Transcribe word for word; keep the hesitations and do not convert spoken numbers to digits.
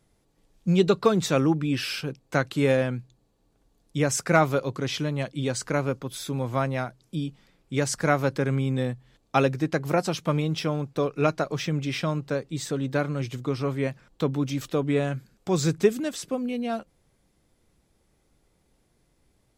nie do końca lubisz takie jaskrawe określenia i jaskrawe podsumowania i jaskrawe terminy, ale gdy tak wracasz pamięcią, to lata osiemdziesiąte i Solidarność w Gorzowie to budzi w tobie pozytywne wspomnienia?